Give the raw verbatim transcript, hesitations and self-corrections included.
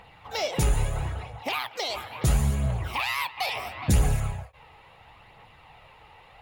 Help me! Help me!